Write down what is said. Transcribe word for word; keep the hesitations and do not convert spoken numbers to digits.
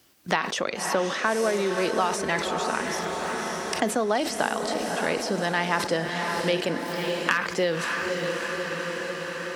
that choice. So how do I do weight loss and exercise? It's a lifestyle change, right? So then I have to make an active